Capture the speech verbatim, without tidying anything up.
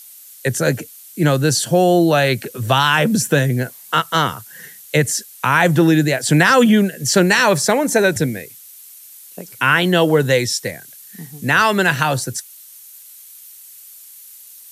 It's like, you know, this whole like vibes thing. Uh-uh. It's, I've deleted the app. So now you, so now if someone said that to me, like, I know where they stand. Mm-hmm. Now I'm in a house that's